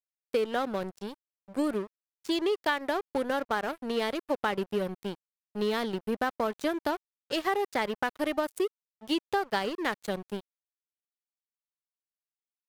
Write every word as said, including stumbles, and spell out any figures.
ତେଲ ମଞ୍ଜି, ଗୁରୁ, ଚିନି କାଣ୍ଡ ପୁନର୍ବାର ନିଆଁରେ ଫୋପାଡ଼ି ଦିଅନ୍ତି। ନିଆଁ ଲିଭିବା ପର୍ଯ୍ୟନ୍ତ ଏହାର ଚାରିପାଖରେ ବସି ଗୀତ ଗାଇ ନାଚନ୍ତି।